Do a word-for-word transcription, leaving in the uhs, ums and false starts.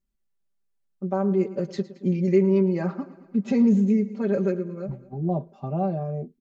Ben bir açıp ilgileneyim ya. Bir temizleyip paralarımı. Valla para yani